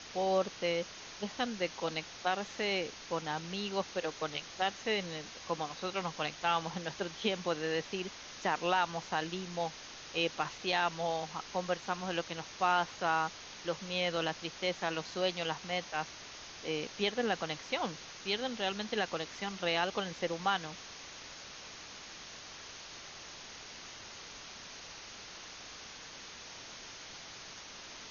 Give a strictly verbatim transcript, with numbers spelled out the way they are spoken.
deporte, dejan de conectarse con amigos, pero conectarse en el- como nosotros nos conectábamos en nuestro tiempo, de decir, charlamos, salimos, eh, paseamos, a- conversamos de lo que nos pasa, los miedos, la tristeza, los sueños, las metas, eh, pierden la conexión, pierden realmente la conexión real con el ser humano.